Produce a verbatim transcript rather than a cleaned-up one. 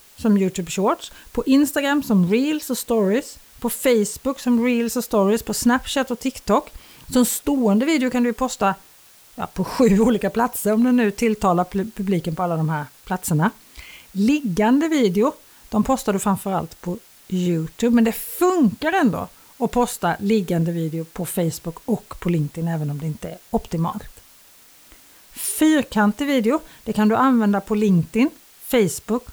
som YouTube Shorts, på Instagram som Reels och Stories, på Facebook som Reels och Stories, på Snapchat och TikTok. Så en stående video kan du posta ja, på sju olika platser om du nu tilltalar publiken på alla de här platserna. Liggande video, de postar du framförallt på YouTube, men det funkar ändå att posta liggande video på Facebook och på LinkedIn även om det inte är optimalt. Fyrkantig video, det kan du använda på LinkedIn, Facebook